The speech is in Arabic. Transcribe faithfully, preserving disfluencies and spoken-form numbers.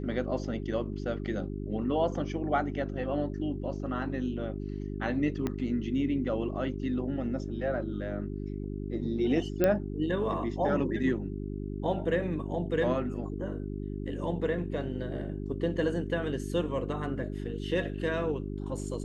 المجال اصلا الكده بسبب كده، واللي هو اصلا شغله بعد كده هيبقى مطلوب اصلا عن ال عن النتورك انجينيرنج او الاي تي، اللي هم الناس اللي هي اللي لسه اللي هو بيشتغلوا بايديهم. اون بريم اون بريم الاون بريم كان كنت انت لازم تعمل السيرفر ده عندك في الشركه وتخصص